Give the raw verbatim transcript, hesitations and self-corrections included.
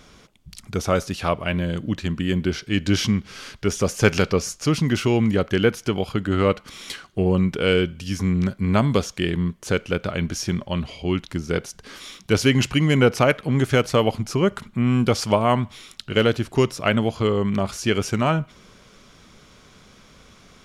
Das heißt, ich habe eine U T M B Edition des Das Z-Letters zwischengeschoben. Die habt ihr letzte Woche gehört. Und äh, diesen Numbers Game Z-Letter ein bisschen on hold gesetzt. Deswegen springen wir in der Zeit ungefähr zwei Wochen zurück. Das war relativ kurz, eine Woche nach Sierre Zenal.